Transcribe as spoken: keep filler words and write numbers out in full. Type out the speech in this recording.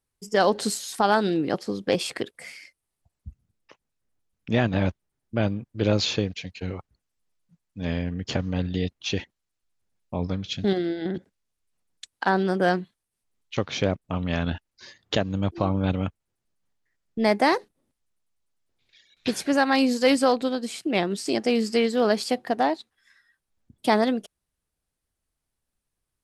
yüzde otuz falan mı? otuz beş kırk. Yani evet, ben biraz şeyim çünkü e, mükemmelliyetçi olduğum için Hmm, anladım. çok şey yapmam yani. Kendime puan vermem. Neden? Hiçbir zaman yüzde yüz olduğunu düşünmüyor musun? Ya da yüzde yüze ulaşacak kadar kendini